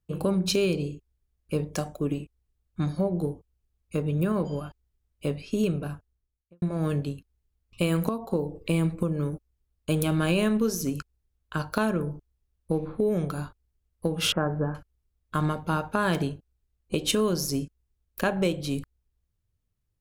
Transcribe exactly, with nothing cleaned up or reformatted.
nk'omuceeri, ebitakuri, muhogo, ebinyobwa, ebihimba, emondi, enkoko, empunu, enyama y'embuzi, akaro, obuhunga, obushaza, amapapari, ekyozi, cabbage.